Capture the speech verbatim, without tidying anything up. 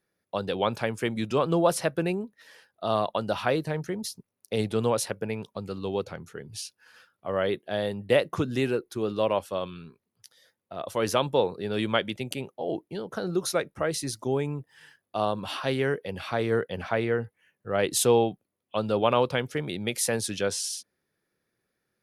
on that one time frame. You do not know what's happening uh, on the higher time frames, and you don't know what's happening on the lower time frames. All right, and that could lead to a lot of um. Uh, for example, you know, you might be thinking, oh, you know, kind of looks like price is going um, higher and higher and higher, right? So on the one hour time frame, it makes sense to just